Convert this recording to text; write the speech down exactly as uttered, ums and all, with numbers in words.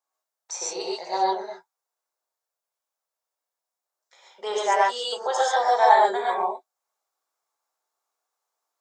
Sí, es la luna. Desde aquí tú puedes observar la luna, ¿no?